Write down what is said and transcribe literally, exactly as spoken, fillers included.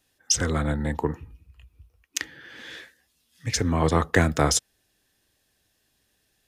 sellainen, niin kuin, miksi mä osaa kääntää